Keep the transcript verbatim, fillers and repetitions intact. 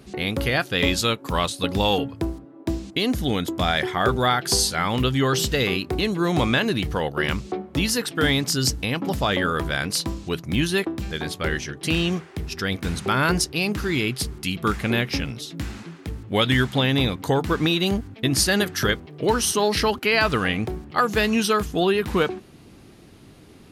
and cafes across the globe. Influenced by Hard Rock's Sound of Your Stay in-room amenity program, these experiences amplify your events with music that inspires your team, strengthens bonds, and creates deeper connections. Whether you're planning a corporate meeting, incentive trip, or social gathering, our venues are fully equipped